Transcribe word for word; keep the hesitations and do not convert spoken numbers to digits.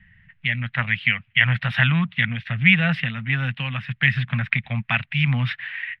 y a nuestra región, y a nuestra salud, y a nuestras vidas, y a las vidas de todas las especies con las que compartimos